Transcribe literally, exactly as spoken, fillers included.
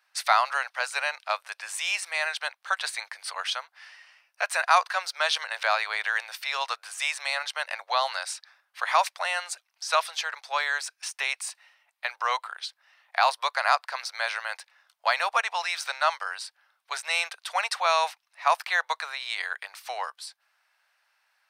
is founder and president of the Disease Management Purchasing Consortium. That's an outcomes measurement evaluator in the field of disease management and wellness for health plans, self-insured employers, states, and brokers. Al's book on outcomes measurement, Why Nobody Believes the Numbers, was named twenty twelve Healthcare Book of the Year in Forbes.